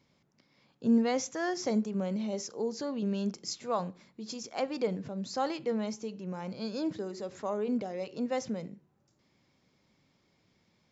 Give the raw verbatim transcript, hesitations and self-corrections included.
investor sentiment has also remained strong which is evident from solid domestic demand and inflows of foreign direct investment